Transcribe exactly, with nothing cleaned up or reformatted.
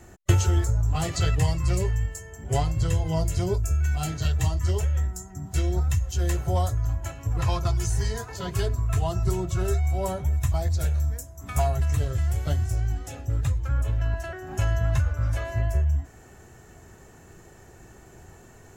Mic check one two, one two one two. Mic check one two, two three four. We're out on the sea. Check in. One two three four. Mic check. All right, clear. Thanks.